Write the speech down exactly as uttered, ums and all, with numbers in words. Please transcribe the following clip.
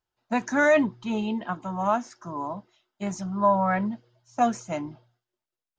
The current dean of the law school is Lorne Sossin.